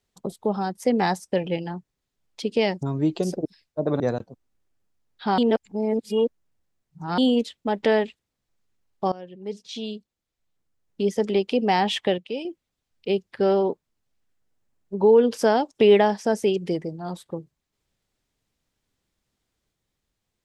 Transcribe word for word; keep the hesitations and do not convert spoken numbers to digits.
उसको हाथ से मैश कर लेना। ठीक है। हाँ, वीकेंड पे बना रहा था। हाँ, वो पनीर, मटर और मिर्ची, ये सब लेके मैश करके एक अ, गोल सा पेड़ा सा शेप दे देना उसको।